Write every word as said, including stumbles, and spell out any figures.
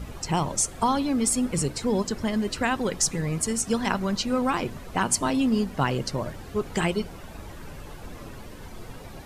Hotels. All you're missing is a tool to plan the travel experiences you'll have once you arrive. That's why you need Viator. Book guided